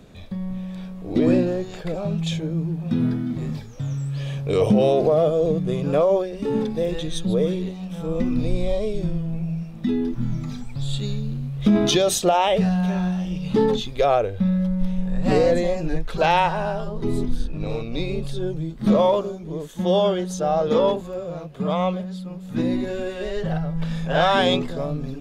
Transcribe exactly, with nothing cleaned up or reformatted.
will it come true? The whole world, they know it, they just waiting for me and you. She, just like I, she got her head in the clouds. No need to be golden before it's all over. I promise we'll figure it out. I ain't coming